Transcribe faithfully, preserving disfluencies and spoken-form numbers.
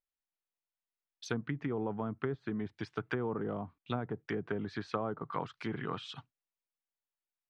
Sen piti olla vain pessimististä teoriaa lääketieteellisissä aikakauskirjoissa.